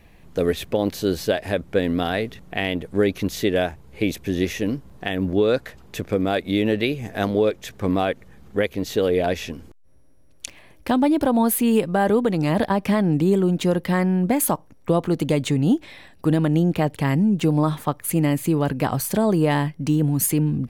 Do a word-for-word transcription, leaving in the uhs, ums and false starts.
the responses that have been made and reconsider his position and work to promote unity and work to promote reconciliation. Kampanye promosi baru pendengar akan diluncurkan besok dua puluh tiga Juni guna meningkatkan jumlah vaksinasi warga Australia di musim